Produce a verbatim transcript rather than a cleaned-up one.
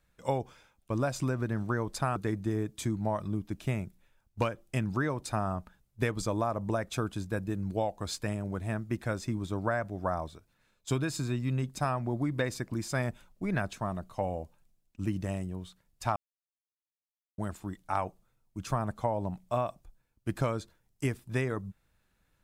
Oh, but let's live it in real time. They did to Martin Luther King. But in real time, there was a lot of black churches that didn't walk or stand with him because he was a rabble rouser. So this is a unique time where we basically saying we're not trying to call Lee Daniels, Tyler Winfrey out. We're trying to call them up because if they are